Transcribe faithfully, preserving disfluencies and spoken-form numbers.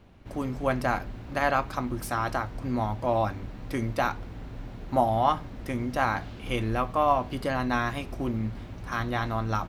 คุณควรจะได้รับคำปรึกษาจากคุณหมอก่อนถึงจะหมอถึงจะเห็นแล้วก็พิจารณาให้คุณทานยานอนหลับ